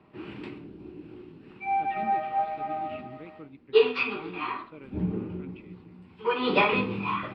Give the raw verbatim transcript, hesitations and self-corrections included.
Facendo ciò stabilisce un record di presenza della storia del football francese.